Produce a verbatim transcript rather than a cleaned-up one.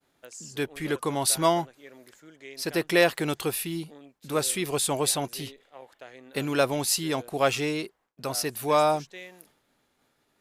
Depuis le commencement, c'était clair que notre fille doit suivre son ressenti. Et nous l'avons aussi encouragée dans cette voie